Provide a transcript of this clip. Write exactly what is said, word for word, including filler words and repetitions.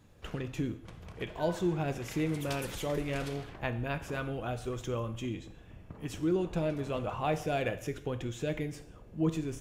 twenty-two. It also has the same amount of starting ammo and max ammo as those two L M Gs. Its reload time is on the high side at six point two seconds, which is the